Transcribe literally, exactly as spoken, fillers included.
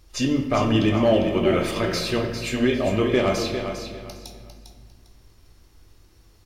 Tim parmi les membres de la fraction tués en opération.